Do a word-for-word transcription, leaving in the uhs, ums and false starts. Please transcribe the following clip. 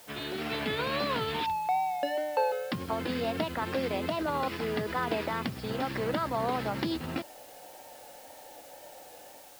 怯えて隠れても疲れた白黒モード必須